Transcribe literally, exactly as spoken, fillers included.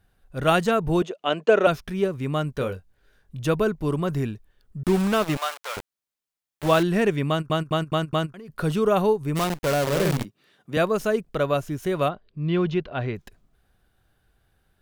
राजा भोज आंतरराष्ट्रीय विमानतळ, जबलपूरमधील डुमना विमानतळ, ग्वाल्हेर विमानतळ आणि खजुराहो विमानतळावरही व्यावसायिक प्रवासी सेवा नियोजित आहेत.